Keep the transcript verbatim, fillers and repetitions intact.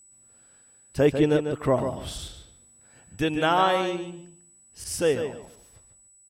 taking up the cross, denying self,